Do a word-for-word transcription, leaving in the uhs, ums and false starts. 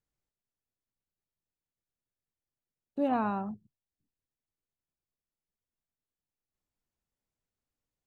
对啊，